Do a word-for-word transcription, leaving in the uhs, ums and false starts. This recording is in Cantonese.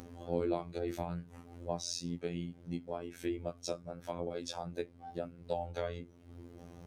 海南雞飯或是被列為非物質文化遺產的人當雞。